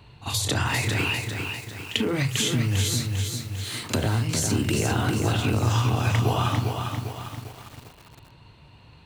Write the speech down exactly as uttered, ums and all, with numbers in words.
hostile, directions, but I see beyond what your heart wants.